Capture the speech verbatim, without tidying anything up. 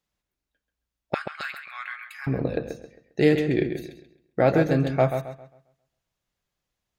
Unlike modern camelids, they had hooves, rather than tough